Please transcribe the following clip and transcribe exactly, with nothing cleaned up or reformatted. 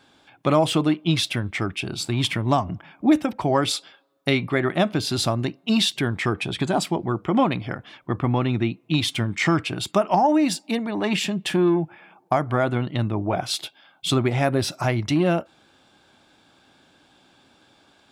but also the Eastern churches, the Eastern Lung, with, of course, a greater emphasis on the Eastern churches, because that's what we're promoting here. We're promoting the Eastern churches, but always in relation to our brethren in the West, so that we have this idea